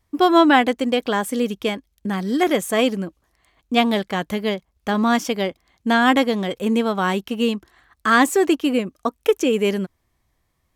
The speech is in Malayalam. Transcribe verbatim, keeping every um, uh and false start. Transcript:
അനുപമ മാഡത്തിൻറെ ക്ലാസ്സിലിരിക്കാൻ നല്ല രസായിരുന്നു. ഞങ്ങൾ കഥകൾ, തമാശകൾ, നാടകങ്ങൾ എന്നിവ വായിക്കുകയും ആസ്വദിക്കുകയും ഒക്കെ ചെയ്തേരുന്നു.